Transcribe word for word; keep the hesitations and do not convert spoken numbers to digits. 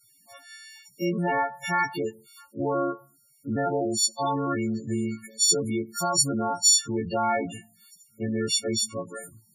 In that packet were medals honoring the Soviet cosmonauts who had died in their space program.